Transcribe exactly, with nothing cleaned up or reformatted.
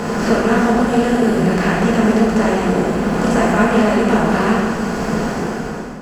ส่วนมากเขาก็มีเรื่องอื่นนะคะที่ทำให้ทุกข์ใจอยู่สายฟ้ามีอะไรหรือเปล่าคะ